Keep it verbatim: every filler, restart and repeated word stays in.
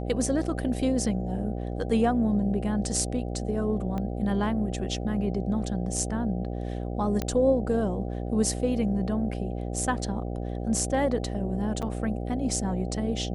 It was a little confusing, though, that the young woman began to speak to the old one in a language which Maggie did not understand, while the tall girl, who was feeding the donkey, sat up and stared at her without offering any salutation.